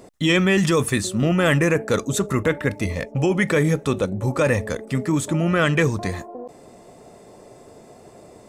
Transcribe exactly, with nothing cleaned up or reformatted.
ये मेल जॉबफिश मुंह में अंडे रखकर उसे प्रोटेक्ट करती है, वो भी कई हफ्तों तक भूखा रहकर, क्योंकि उसके मुंह में अंडे होते हैं।